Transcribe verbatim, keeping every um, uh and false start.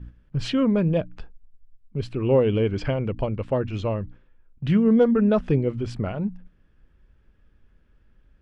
Monsieur Manette," Mister Lorry laid his hand upon Defarge's arm, "do you remember nothing of this man?"